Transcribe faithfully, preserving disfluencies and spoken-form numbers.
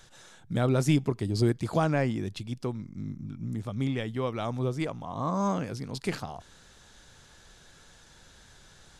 me habla así porque yo soy de Tijuana y de chiquito mi familia y yo hablábamos así, mamá, y así nos quejábamos.